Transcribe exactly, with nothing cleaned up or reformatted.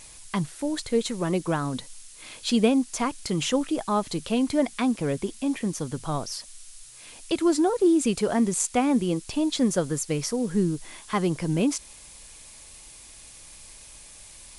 and forced her to run aground. She then tacked and shortly after came to an anchor at the entrance of the pass. It was not easy to understand the intentions of this vessel who, having commenced